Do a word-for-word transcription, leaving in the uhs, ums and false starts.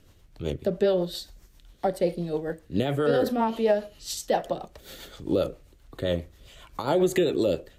Maybe. The Bills are taking over. Never. Bills Mafia, step up. Look, okay. I was gonna look.